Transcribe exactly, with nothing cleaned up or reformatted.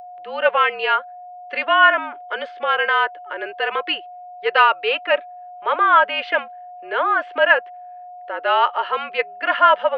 दूरवाण्या त्रिवारम् अनुस्मारणात् अनन्तरमपि यदा बेकर् मम आदेशं न अस्मरत् तदा अहं व्यग्रः अभवम्।